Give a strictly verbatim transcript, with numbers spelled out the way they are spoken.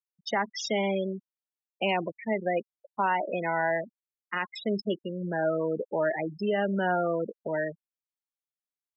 rejection, and we're kind of like caught in our action-taking mode or idea mode or